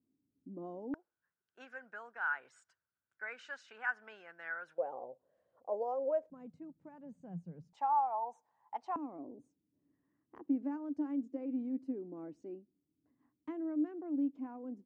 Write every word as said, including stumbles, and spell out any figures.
Mo? Even Bill Geist. Gracious, she has me in there as well, along with my two predecessors, Charles and Charles. Happy Valentine's Day to you too, Marcy. And remember Lee Cowan's